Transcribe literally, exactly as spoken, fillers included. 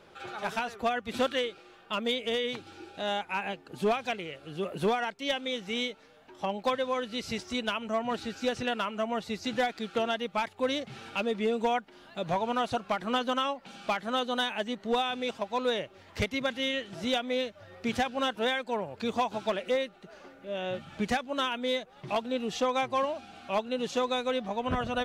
এসাঁজ খোৱাৰ পিছতেই আমি এই যোৱাকালি যোৱা ৰাতি আমি যি শংকৰদেৱৰ যি সৃষ্টি নাম ধৰ্মৰ সৃষ্টি আছিলে নাম ধৰ্মৰ সৃষ্টিৰ দ্বাৰা কীৰ্তন আদি পাঠ কৰি আমি বিহুগড়ত ভগৱানৰ ওচৰত প্ৰাৰ্থনা জনাওঁ প্ৰাৰ্থনা জনাই আজি পুৱা আমি সকলোৱে খেতি বাতিৰ যি আমি পিঠা পনা তৈয়াৰ কৰোঁ কৃষকসকলে এই পিঠা পনা আমি অগ্নিত উৎসৰ্গা কৰোঁ অগ্নিত উৎসৰ্গা কৰি ভগৱানৰ ওচৰত